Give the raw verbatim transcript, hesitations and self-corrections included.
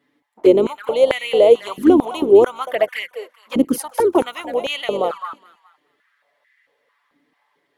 தினமும் குளியலறையில எவ்வளவு முடி ஓரமா கிடக்கு, எனக்கு சுத்தம் பண்ணவே முடியலம்மா.